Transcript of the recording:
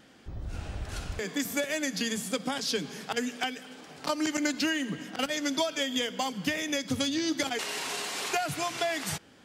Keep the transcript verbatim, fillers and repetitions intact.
This is the energy, this is the passion, and, and I'm living the dream, and I ain't even got there yet, but I'm getting there because of you guys. That's what makes